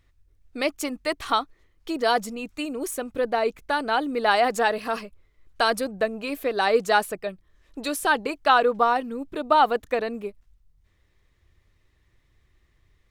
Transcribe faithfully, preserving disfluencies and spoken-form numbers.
ਮੈਂ ਚਿੰਤਤ ਹਾਂ ਕੀ ਰਾਜਨੀਤੀ ਨੂੰ ਸੰਪਰਦਾਇਕਤਾ ਨਾਲ ਮਿਲਾਇਆ ਜਾ ਰਿਹਾ ਹੈ ਤਾਂ ਜੋ ਦੰਗੇ ਫੈਲਾਏ ਜਾ ਸਕਣ ਜੋ ਸਾਡੇ ਕਾਰੋਬਾਰ ਨੂੰ ਪ੍ਰਭਾਵਤ ਕਰਨਗੇ।